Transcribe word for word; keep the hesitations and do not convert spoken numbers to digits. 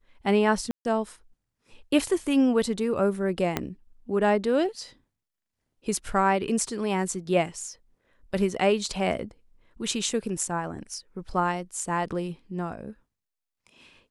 and he asked himself, if the thing were to do over again, would I do it? His pride instantly answered yes, but his aged head, which he shook in silence, replied sadly no.